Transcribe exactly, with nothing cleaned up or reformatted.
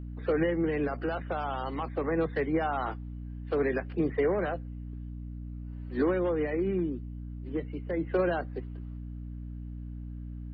solemne en la plaza más o menos sería sobre las quince horas. Luego de ahí, dieciséis horas